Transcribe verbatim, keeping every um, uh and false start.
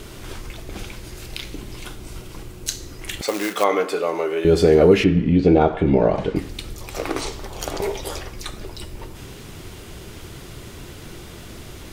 Some dude commented on my video saying, I wish you'd use a napkin more often.